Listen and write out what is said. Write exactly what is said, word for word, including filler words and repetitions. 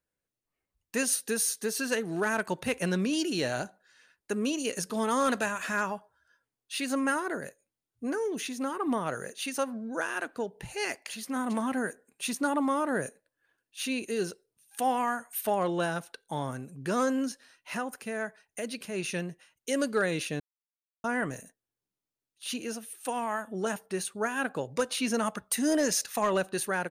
This this this is a radical pick, and the media, the media is going on about how she's a moderate. No, she's not a moderate. She's a radical pick. She's not a moderate. She's not a moderate. She is far, far left on guns, healthcare, education, immigration, environment. She is a far leftist radical, but she's an opportunist far leftist radical.